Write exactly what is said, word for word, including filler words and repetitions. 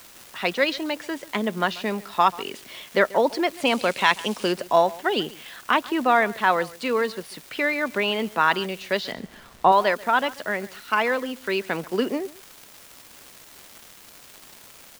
hydration mixes, and mushroom coffees. Their ultimate sampler pack includes all three. I Q Bar empowers doers with superior brain and body nutrition. All their products are entirely free from gluten,